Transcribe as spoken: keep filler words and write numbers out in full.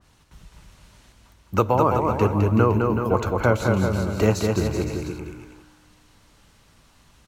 The boy, the boy didn't know, know what a person's destiny.